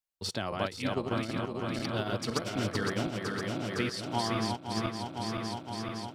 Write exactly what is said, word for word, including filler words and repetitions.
Stout. Uh, it's a Russian Imperial based on